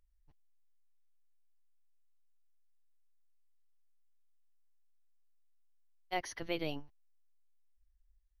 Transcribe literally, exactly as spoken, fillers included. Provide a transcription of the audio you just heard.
excavating,